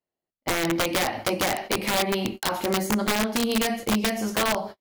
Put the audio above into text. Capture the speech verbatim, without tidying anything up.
and they get they get Icardi after missing the penalty. He gets he gets his goal.